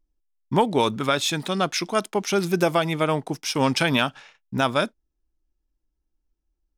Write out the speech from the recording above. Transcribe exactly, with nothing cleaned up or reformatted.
Mogło odbywać się to na przykład poprzez wydawanie warunków przyłączenia, nawet